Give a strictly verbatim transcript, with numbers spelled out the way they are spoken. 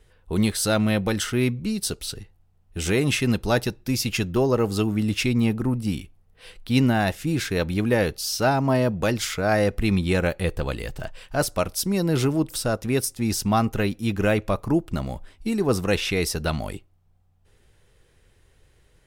У них самые большие бицепсы. Женщины платят тысячи долларов за увеличение груди. Киноафиши объявляют «самая большая премьера этого лета», а спортсмены живут в соответствии с мантрой «играй по-крупному» или «возвращайся домой».